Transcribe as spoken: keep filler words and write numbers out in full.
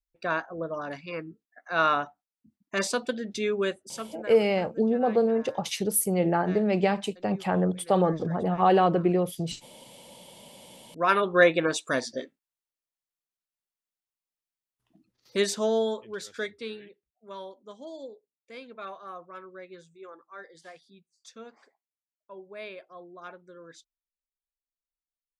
got a little out of hand, uh, has something to do with something that Eee, Return of the Jedi uyumadan önce had, aşırı sinirlendim ve and the gerçekten New Hope kendimi and tutamadım. Empire Hani Strikes Back. hâlâ da biliyorsun iş Ronald Reagan as president. His whole Interesting. restricting, well, the whole thing about uh, Ronald Reagan's view on art is that he took away a lot of the